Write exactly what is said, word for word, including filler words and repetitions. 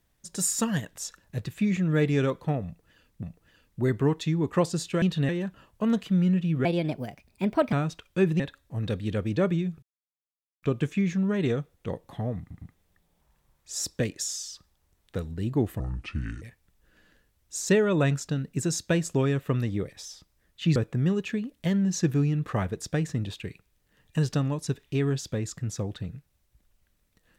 to science at diffusion radio dot com. We're brought to you across Australia internet on the Community Radio Network and podcast over the net on w w w dot diffusion radio dot com. Space, the legal frontier. Sarah Langston is a space lawyer from the U S. She's both the military and the civilian private space industry, and has done lots of aerospace consulting.